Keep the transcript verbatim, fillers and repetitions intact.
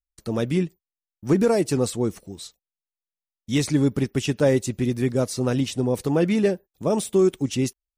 автомобиль, выбирайте на свой вкус. Если вы предпочитаете передвигаться на личном автомобиле, вам стоит учесть